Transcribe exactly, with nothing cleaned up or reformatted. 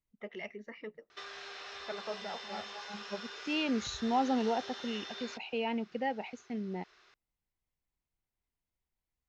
تاكلي اكل صحي وكده؟ سلطات بقى وخضار. هو بصي مش معظم الوقت اكل اكل صحي يعني وكده، بحس ان